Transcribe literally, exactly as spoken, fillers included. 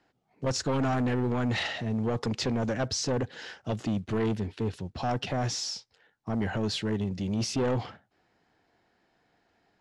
What's going on, everyone, and welcome to another episode of the Brave and Faithful podcast. I'm your host, Raiden Dionisio.